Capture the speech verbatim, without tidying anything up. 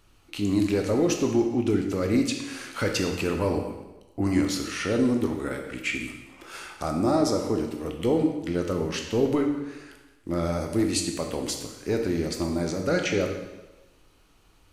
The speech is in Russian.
Не для того, чтобы удовлетворить хотелки Рыболова. У нее совершенно другая причина. Она заходит в роддом для того, чтобы э, вывести потомство. Это ее основная задача.